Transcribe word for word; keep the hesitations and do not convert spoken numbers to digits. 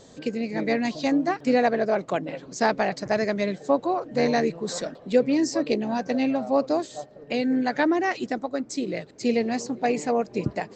que tiene que cambiar una agenda, tira la pelota al córner, o sea, para tratar de cambiar el foco de la discusión. Yo pienso que no va a tener los votos en la Cámara y tampoco en Chile. Chile no es un país abortista.